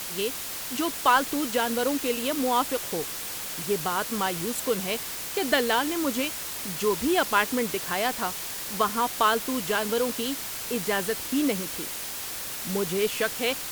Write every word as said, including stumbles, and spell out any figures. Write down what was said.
ये जो पालतू जानवरों के लिए मुआफ़िक हो। ये बात मायूस कुन है कि दलाल ने मुझे जो भी अपार्टमेंट दिखाया था वहाँ पालतू जानवरों की इजाज़त ही नहीं थी। मुझे शक है